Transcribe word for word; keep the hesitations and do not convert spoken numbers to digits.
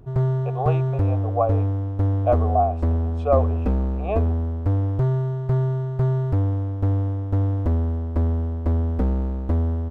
and lead me in the way everlasting. And so as you end